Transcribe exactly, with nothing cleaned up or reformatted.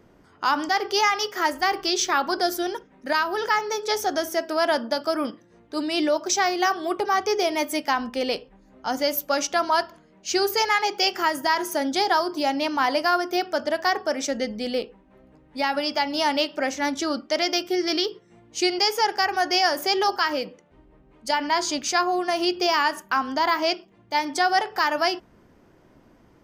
आमदारकी आणि खासदारकी शाबूत असून राहुल गांधींचे सदस्यत्व रद्द करून तुम्ही लोकशाहीला मूठमाती देण्याचे काम केले, असे स्पष्ट मत शिवसेना नेते खासदार संजय राऊत यांनी मालेगाव येथे पत्रकार परिषदेत दिले। यावेळी त्यांनी अनेक प्रश्नांची उत्तरे देखील दिली। शिंदे सरकारमध्ये असे लोक आहेत ज्यांना शिक्षा होऊनही ते आज आमदार आहेत, त्यांच्यावर कारवाई